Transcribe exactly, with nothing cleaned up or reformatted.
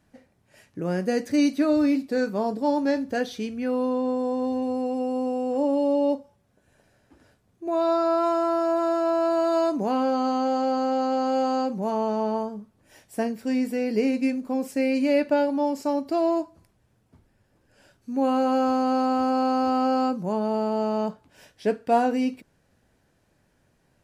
Loin d'être idiot, ils te vendront même ta chimio. Moi, moi, moi, cinq fruits et légumes conseillés par Monsanto. Moi, moi, je parie que